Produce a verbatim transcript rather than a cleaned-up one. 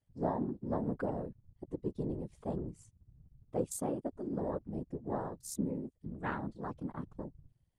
Long, long ago, at the beginning of things, they say that the Lord made the world smooth and round like an apple,